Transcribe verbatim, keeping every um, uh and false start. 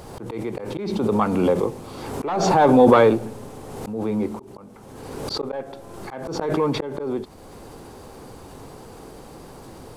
to take it at least to the mandal level, plus have mobile moving equipment, so that at the cyclone shelters, which